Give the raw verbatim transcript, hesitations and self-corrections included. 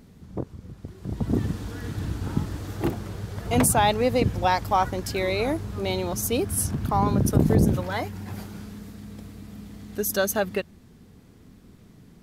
Inside we have a black cloth interior, manual seats, column with slippers and delay. This does have good